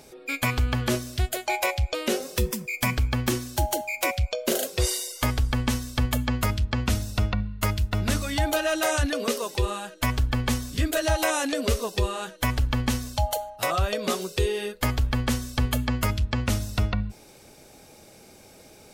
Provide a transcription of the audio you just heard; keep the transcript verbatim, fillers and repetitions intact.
Niku yimbelela ni ngwekokwa, yimbelela ni ngwekokwa. Ay mangute.